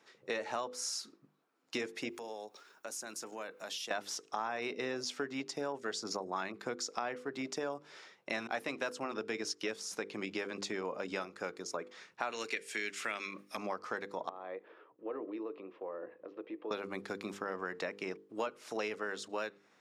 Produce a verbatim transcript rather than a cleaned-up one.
It helps give people a sense of what a chef's eye is for detail versus a line cook's eye for detail. And I think that's one of the biggest gifts that can be given to a young cook is like how to look at food from a more critical eye. What are we looking for as the people that have been cooking for over a decade? What flavors, what